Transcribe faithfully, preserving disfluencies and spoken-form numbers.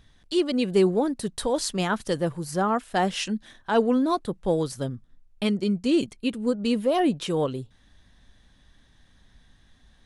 Even if they want to toss me after the hussar fashion, I will not oppose them, and indeed it would be very jolly.